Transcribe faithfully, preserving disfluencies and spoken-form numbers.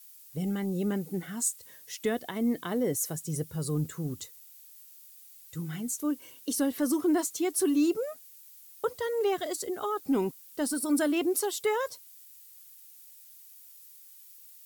Wenn man jemanden hasst, stört einen alles, was diese Person tut. Du meinst wohl, ich soll versuchen, das Tier zu lieben? Und dann wäre es in Ordnung, dass es unser Leben zerstört?